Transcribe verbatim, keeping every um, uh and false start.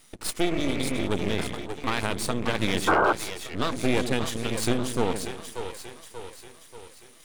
Extremely easy with me. I had some daddy issues, not the attention and soon thoughts.